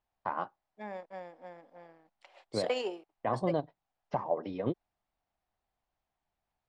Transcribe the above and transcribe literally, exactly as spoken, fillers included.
茶。嗯嗯嗯嗯，所对，以所以然后呢，枣苓